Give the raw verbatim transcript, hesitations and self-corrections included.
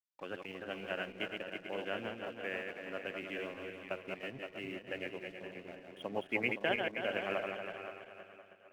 cosa che mi sono garantiti riposano per la revisione pertinente e sono ottimista che saremo alla